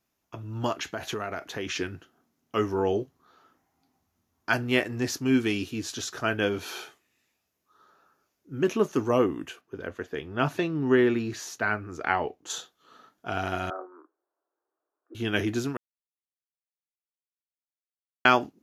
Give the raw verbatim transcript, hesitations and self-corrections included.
a much better adaptation overall. And yet in this movie, he's just kind of middle of the road with everything. Nothing really stands out. Um, you know, he doesn't... Now,